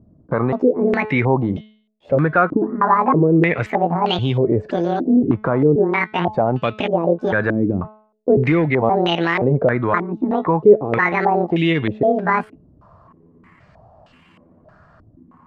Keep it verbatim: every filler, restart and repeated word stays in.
करने की अनुमति होगी। श्रमिका को आवागमन में असुविधा नहीं हो इसके लिए इकाइयों द्वारा पहचान पत्र जारी किया जाएगा। उद्योग एवं निर्माण इकाई द्वारा श्रमिकों के आवागमन के लिए विशेष बस